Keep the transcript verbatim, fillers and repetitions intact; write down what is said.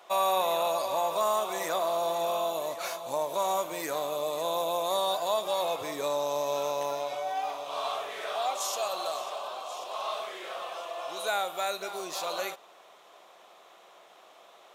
آقا بیا آقا بیا آقا بیا ماشاءالله. روز اول بگو انشالله